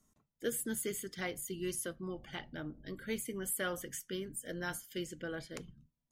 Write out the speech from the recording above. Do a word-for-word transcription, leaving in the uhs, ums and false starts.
This necessitates the use of more platinum, increasing the cell's expense and thus feasibility.